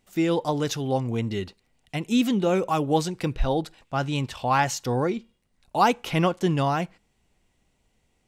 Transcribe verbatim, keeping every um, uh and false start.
feel a little long-winded, and even though I wasn't compelled by the entire story, I cannot deny